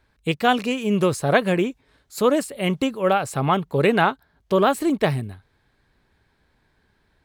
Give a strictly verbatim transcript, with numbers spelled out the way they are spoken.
ᱮᱠᱟᱞ ᱜᱮ, ᱤᱧ ᱫᱚ ᱥᱟᱨᱟ ᱜᱷᱩᱲᱤ ᱥᱚᱨᱮᱥ ᱮᱱᱴᱤᱠ ᱚᱲᱟᱜ ᱥᱟᱢᱟᱱ ᱠᱚᱨᱮᱱᱟᱜ ᱛᱚᱞᱟᱥ ᱨᱤᱧ ᱛᱟᱦᱮᱸᱱᱟ ᱾